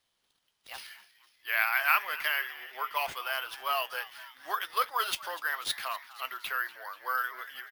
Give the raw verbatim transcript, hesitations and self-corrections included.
Yep. Yeah, I, I'm going to kind of work off of that as well. That we're, look where this program has come under Terry Moore, where you,